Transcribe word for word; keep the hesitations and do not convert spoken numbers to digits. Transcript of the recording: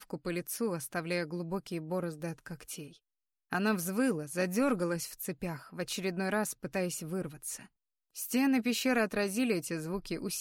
шляпку по лицу, оставляя глубокие борозды от когтей. Она взвыла, задергалась в цепях, в очередной раз пытаясь вырваться. Стены пещеры отразили эти звуки,